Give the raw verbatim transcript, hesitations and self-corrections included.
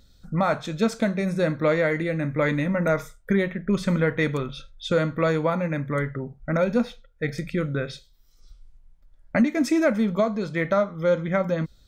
match, it just contains the employee I D and employee name, and I've created two similar tables, so employee one and employee two, and I'll just execute this. And you can see that we've got this data where we have the